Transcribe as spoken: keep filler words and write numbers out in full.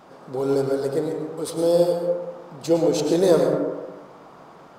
बोलने में, लेकिन उसमें जो मुश्किलें हम